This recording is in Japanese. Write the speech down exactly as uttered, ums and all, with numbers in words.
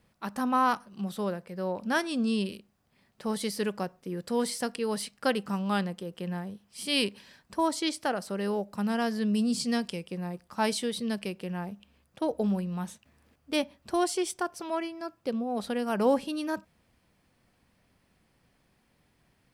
頭もそうだけど、何に投資するかっていう投資先をしっかり考えなきゃいけないし、投資したらそれを必ず身にしなきゃいけない、回収しなきゃいけないと思います。で、投資したつもりになってもそれが浪費になって